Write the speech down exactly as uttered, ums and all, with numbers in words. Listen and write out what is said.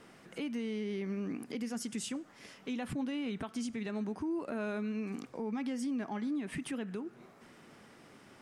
et des, et des institutions. Et il a fondé, et il participe évidemment beaucoup, euh, au magazine en ligne Futur Hebdo,